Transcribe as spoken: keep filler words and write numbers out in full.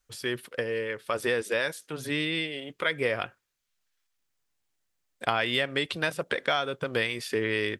você é, fazer exércitos e ir pra guerra. Aí é meio que nessa pegada também. Você